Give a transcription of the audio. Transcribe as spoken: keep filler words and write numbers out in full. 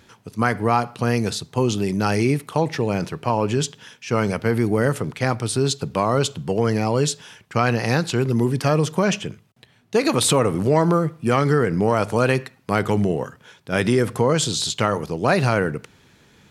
with Mike Rott playing a supposedly naive cultural anthropologist, showing up everywhere from campuses to bars to bowling alleys, trying to answer the movie title's question. Think of a sort of warmer, younger, and more athletic Michael Moore. The idea, of course, is to start with a lighthearted